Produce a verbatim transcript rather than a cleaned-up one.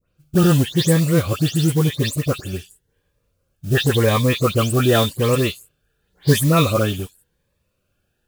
ତୋର ମିଷ୍ଟି କ୍ୟାନରେ ହଜିଯିବି ବୋଲି ଚିନ୍ତିତ ଥିଲି। ଯେତେବେଳେ ଆମେ ଏକ ଜଙ୍ଗଲିଆ ଅଞ୍ଚଳରେ ସିଗ୍ନାଲ ହରାଇଲୁ